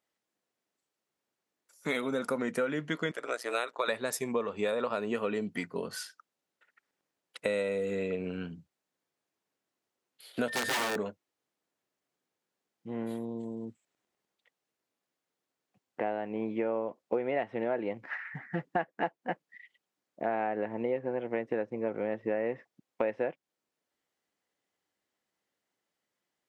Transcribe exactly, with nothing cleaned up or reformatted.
Según el Comité Olímpico Internacional, ¿cuál es la simbología de los anillos olímpicos? Eh, no estoy seguro. Mm, cada anillo. Uy, mira, se unió alguien. Ah, los anillos hacen referencia a las cinco primeras ciudades. ¿Puede ser?